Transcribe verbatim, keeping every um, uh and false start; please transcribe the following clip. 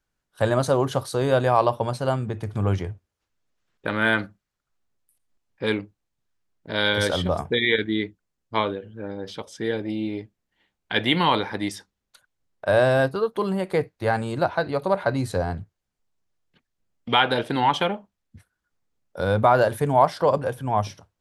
خلينا مثلا نقول شخصية ليها علاقة مثلا بالتكنولوجيا. تمام. حلو. آه اسأل بقى. الشخصية دي، حاضر، آه الشخصية دي قديمة ولا حديثة؟ آه تقدر تقول ان هي كانت يعني لا حد يعتبر حديثة يعني. بعد ألفين وعشرة؟ آه بعد ألفين وعشرة وقبل ألفين وعشرة.